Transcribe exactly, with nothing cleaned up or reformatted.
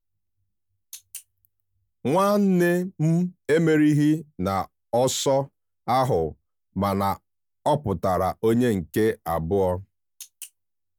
Nwanne m emerighị n'ọsọ ahụ mana ọ pụtara onye nke abụọ.